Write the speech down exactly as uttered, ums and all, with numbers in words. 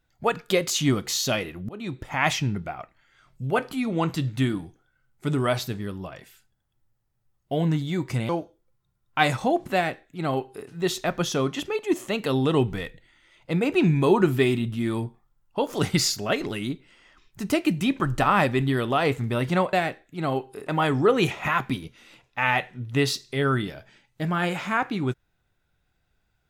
What gets you excited? What are you passionate about? What do you want to do for the rest of your life? Only you can. So I hope that, you know, this episode just made you think a little bit and maybe motivated you, hopefully slightly, to take a deeper dive into your life and be like, you know, that, you know, am I really happy at this area? Am I happy with